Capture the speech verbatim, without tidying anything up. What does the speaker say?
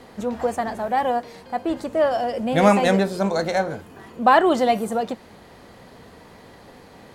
jumpa sanak saudara. Tapi kita uh, nenek memang saya... Memang biasa sambut kat K L ke? Baru je lagi sebab kita